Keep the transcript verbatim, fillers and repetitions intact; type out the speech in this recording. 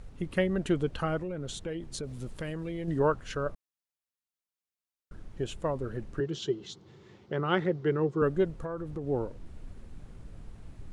He came into the title and estates of the family in Yorkshire. His father had predeceased, and I had been over a good part of the world.